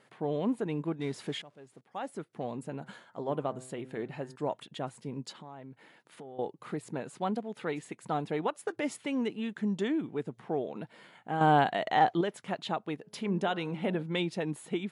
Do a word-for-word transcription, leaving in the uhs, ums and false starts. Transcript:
prawns. And in good news for shoppers, the price of prawns and a lot of other seafood has dropped just in time for Christmas. one double three six nine three. What's the best thing that you can do with a prawn? Uh, uh, let's catch up with Tim Dudding, Head of Meat and Seafood